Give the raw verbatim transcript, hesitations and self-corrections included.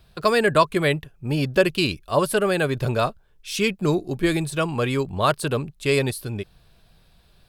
ఈ రకమైన డాక్యుమెంట్ మీ ఇద్దరికీ అవసరమైన విధంగా షీట్ను ఉపయోగించడం మరియు మార్చడం చేయనిస్తుంది.